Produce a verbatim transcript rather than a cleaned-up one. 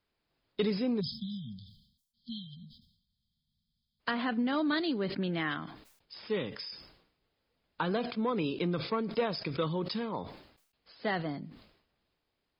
It is in the seed. I have no money with me now. Six. I left money in the front desk of the hotel. Seven.